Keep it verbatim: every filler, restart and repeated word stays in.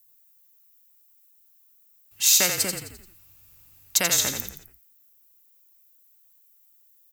Šećer, češalj.